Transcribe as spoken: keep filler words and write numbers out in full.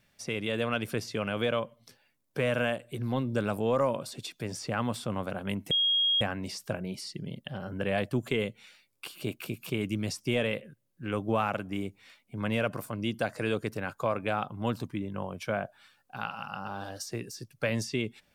seria ed è una riflessione, ovvero per il mondo del lavoro, se ci pensiamo, sono veramente anni stranissimi. Andrea, e tu che, che, che, che di mestiere lo guardi in maniera approfondita, credo che te ne accorga molto più di noi. Cioè, uh, se, se tu pensi